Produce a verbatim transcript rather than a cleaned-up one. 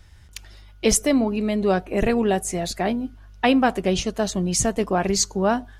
Heste mugimenduak erregulatzeaz gain, hainbat gaixotasun izateko arriskua